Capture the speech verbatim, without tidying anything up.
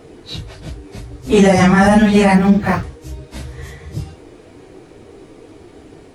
Y la llamada no llega nunca.